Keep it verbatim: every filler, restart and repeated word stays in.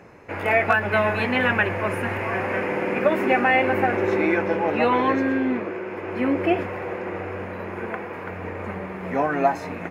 Cuando viene la mariposa. ¿Y cómo se llama él? ¿No sabes? Sí, yo tengo el nombre. ¿John... ¿John qué? John Lassie.